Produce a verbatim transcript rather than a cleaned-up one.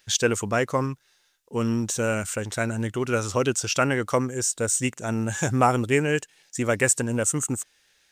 Stelle vorbeikommen. Und äh, vielleicht eine kleine Anekdote, dass es heute zustande gekommen ist, das liegt an Maren Renelt. Sie war gestern in der fünften